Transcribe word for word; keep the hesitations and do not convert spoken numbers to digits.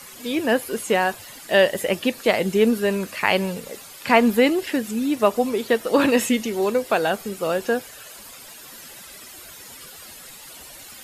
Es ist ja, äh, es ergibt ja in dem Sinn keinen keinen Sinn für sie, warum ich jetzt ohne sie die Wohnung verlassen sollte.